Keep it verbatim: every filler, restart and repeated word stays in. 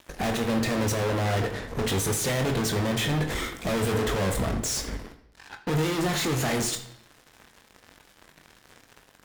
adjuvant temozolomide, which is the standard, as we mentioned, over the twelve months. Well, there is actually a phase